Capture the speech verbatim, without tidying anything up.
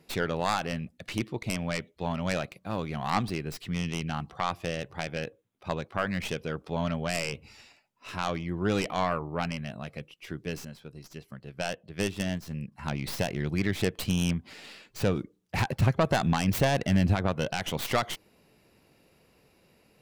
shared a lot, and people came away blown away. Like, oh, you know, O M S I, this community nonprofit, private public partnership, they're blown away how you really are running it like a true business with these different div- divisions and how you set your leadership team. So ha- talk about that mindset, and then talk about the actual structure.